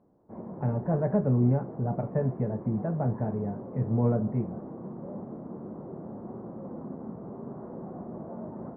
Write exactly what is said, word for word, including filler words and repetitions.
En el cas de Catalunya, la presència d'activitat bancària és molt antiga.